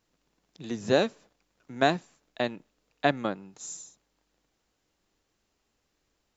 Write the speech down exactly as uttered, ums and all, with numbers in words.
Lizeth Math and Emmons